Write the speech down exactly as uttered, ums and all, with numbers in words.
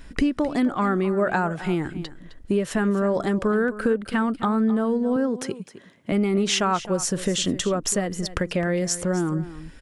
People in army were out of hand. The ephemeral emperor could count on no loyalty, and any shock was sufficient to upset his precarious throne.